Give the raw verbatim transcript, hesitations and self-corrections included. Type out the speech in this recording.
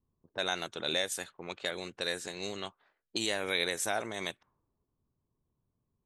gusta la naturaleza, es como que hago un tres en uno y al regresar me meto